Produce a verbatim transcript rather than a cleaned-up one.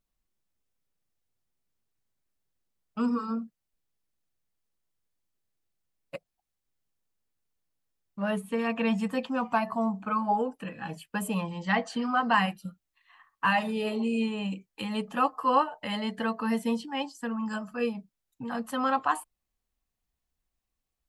Uhum. Você acredita que meu pai comprou outra? Ah, tipo assim, a gente já tinha uma bike. Aí ele ele trocou, ele trocou recentemente, se eu não me engano, foi final de semana passada.